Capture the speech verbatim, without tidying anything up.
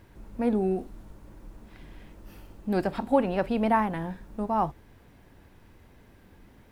ไม่รู้หนูจะพูดอย่างนี้กับพี่ไม่ได้นะรู้เปล่า